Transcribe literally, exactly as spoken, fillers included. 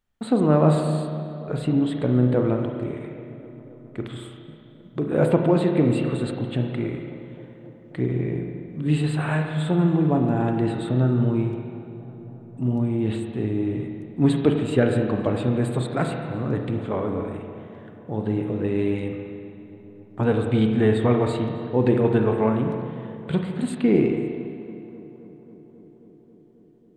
Cosas nuevas, así musicalmente hablando, que, que pues, hasta puedo decir que mis hijos escuchan que, que dices, ay, pues suenan muy banales o suenan muy, muy, este, muy superficiales en comparación de estos clásicos, ¿no? De Pink Floyd o de, o de, o de, o de los Beatles o algo así, o de, o de los Rolling. Pero ¿qué crees que